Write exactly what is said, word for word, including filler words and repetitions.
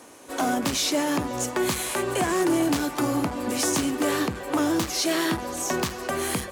Обещать я не могу, без тебя молчать.